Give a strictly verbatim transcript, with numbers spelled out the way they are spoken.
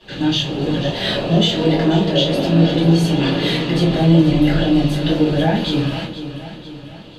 нашего города, мощи были к нам торжественно перенесены, где поныне они хранят садовые раки.